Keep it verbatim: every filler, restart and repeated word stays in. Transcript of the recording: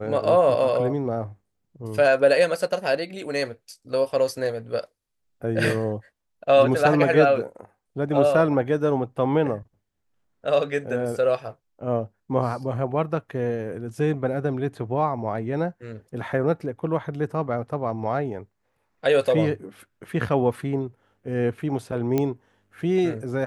ما اه اه اه متأقلمين معاهم. مم. فبلاقيها مثلا طلعت على رجلي ونامت، اللي هو خلاص نامت بقى. ايوه. اه دي بتبقى حاجه مسالمة حلوه قوي. جدا. لا دي اه مسالمة جدا ومطمنة. اه جدا اه. الصراحه. آه. ما هو ما هو برضك آه، زي البني ادم ليه طباع معينة. مم. الحيوانات لا- كل واحد ليه طبع طبعا معين. ايوه طبعا. في في خوافين، آه، في مسالمين، في مم. زي